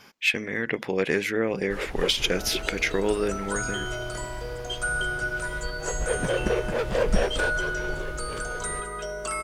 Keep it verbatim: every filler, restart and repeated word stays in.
Shamir deployed Israel Air Force jets to patrol the northern